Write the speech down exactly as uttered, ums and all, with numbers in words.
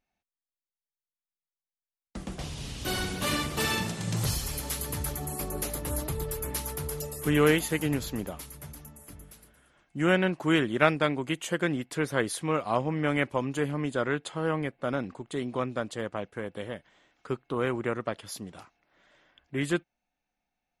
브이오에이 세계뉴스입니다. 유엔은 구일 이란 당국이 최근 이틀 사이 이십구 명의 범죄 혐의자를 처형했다는 국제인권단체의 발표에 대해 극도의 우려를 밝혔습니다. 리즈